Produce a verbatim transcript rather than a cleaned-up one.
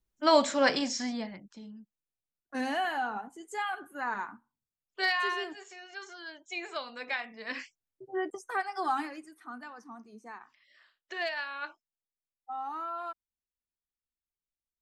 露出了一只眼睛。嗯，是这样子啊，对啊，就是这其实就是惊悚的感觉。就是就是他那个网友一直藏在我床底下。对啊，哦，